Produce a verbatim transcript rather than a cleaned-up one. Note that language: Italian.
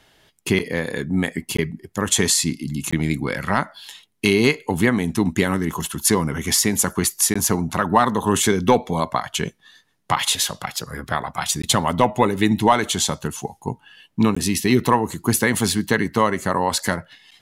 che, eh, che processi i crimini di guerra, e ovviamente un piano di ricostruzione, perché senza, quest- senza un traguardo che succede dopo la pace, pace, so, pace, per la pace, diciamo, dopo l'eventuale cessato il fuoco, non esiste. Io trovo che questa enfasi sui territori, caro Oscar,